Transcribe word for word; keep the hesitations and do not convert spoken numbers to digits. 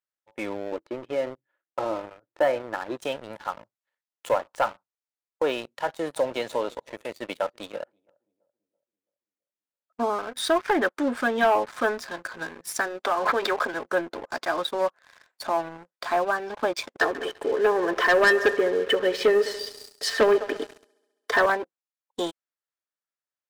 比如我今天呃在哪一间银行转账，会它就是中间收的手续费是比较低的。呃，收费的部分要分成可能三段，或有可能有更多啊。假如说从台湾汇钱到美国，那我们台湾这边就会先收一笔台湾以